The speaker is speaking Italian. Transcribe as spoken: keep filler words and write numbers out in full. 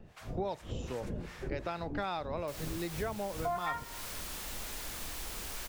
Quozzo, Gaetano Caro. Allora, se leggiamo Mar